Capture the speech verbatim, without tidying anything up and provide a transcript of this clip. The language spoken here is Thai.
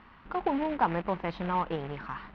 ก็คุณพุ่งกับไม่โปรเฟชชั่นอลเองนี่ค่ะ